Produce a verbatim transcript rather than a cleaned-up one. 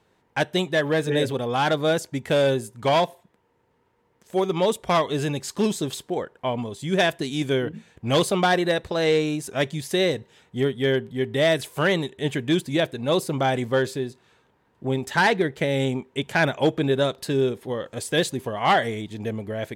I think that resonates yeah. with a lot of us because golf, for the most part, is an exclusive sport almost. You have to either know somebody that plays, like you said, your your your dad's friend introduced you. You have to know somebody versus when Tiger came, it kind of opened it up to, for especially for our age and demographic,